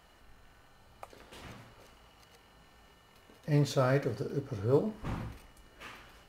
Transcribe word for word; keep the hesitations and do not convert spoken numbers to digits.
inside of the upper hull.